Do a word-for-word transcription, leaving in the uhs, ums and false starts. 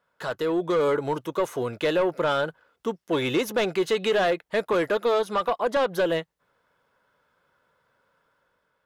खातें उगड म्हूण तुका फोन केल्या उपरांत तूं पयलींच बँकेचें गिरायक हें कळटकच म्हाका अजाप जालें.